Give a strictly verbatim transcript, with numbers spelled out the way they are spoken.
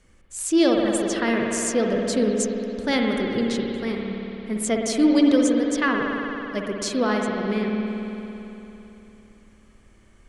Sealed as the tyrants seal their tombs, planned with an ancient plan, and set two windows in the tower, like the two eyes of a man.